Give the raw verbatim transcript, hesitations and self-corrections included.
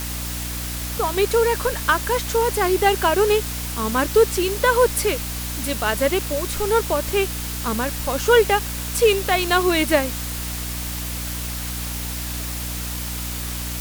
টমেটোর এখন আকাশ ছোঁয়া চাহিদার কারণে আমার তো চিন্তা হচ্ছে যে বাজারে পৌঁছানোর পথে আমার ফসলটা ছিনতাই না হয়ে যায়।